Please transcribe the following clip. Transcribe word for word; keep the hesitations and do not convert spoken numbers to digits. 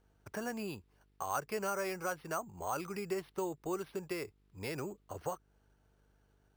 కథలని RK Narayan రాసిన మాల్గుడి డేస్తో పోలుస్తుంటే నేను అవాక్.